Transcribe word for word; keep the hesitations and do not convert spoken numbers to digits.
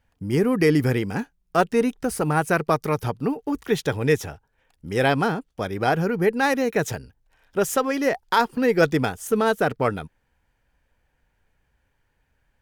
मेरो डेलिभरीमा अतिरिक्त समाचारपत्र थप्नु उत्कृष्ट हुनेछ। मेरामा परिवारहरू भेट्न आइरहेका छन्, र सबैले आफ्नै गतिमा समाचार पढ्न